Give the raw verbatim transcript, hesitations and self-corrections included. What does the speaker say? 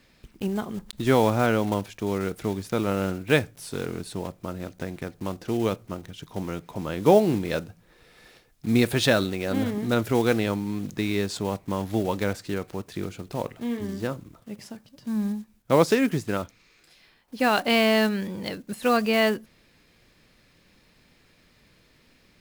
innan. Ja, här om man förstår frågeställaren rätt så är det så att man helt enkelt, man tror att man kanske kommer komma igång med med försäljningen. Mm. Men frågan är om det är så att man vågar skriva på ett treårsavtal mm. igen. Exakt. Mm. Ja, vad säger du, Kristina? Ja, eh, fråga